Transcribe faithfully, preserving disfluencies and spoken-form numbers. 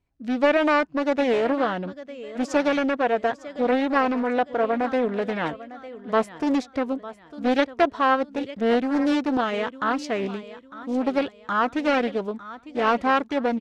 വിവരണാത്മകതയേറുവാനും വിശകലനപരത കുറയുവാനുമുള്ള പ്രവണതയുള്ളതിനാൽ വസ്തുനിഷ്ഠവും വിരക്തഭാവത്തിൽ വേരൂന്നിയതുമായ ആ ശൈലി കൂടുതൽ ആധികാരികവും യാഥാർത്ഥ്യബന്ധ